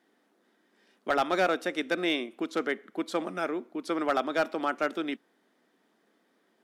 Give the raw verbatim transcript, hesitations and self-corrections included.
వాళ్ళ అమ్మగారు వచ్చాక ఇద్దరిని కూర్చోబెట్ కూర్చోమన్నారు. కూర్చోమని వాళ్ళ అమ్మగారితో మాట్లాడుతూ నీ